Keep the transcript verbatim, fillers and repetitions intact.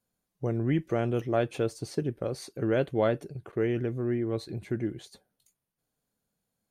When rebranded Leicester City Bus, a red, white and grey livery was introduced.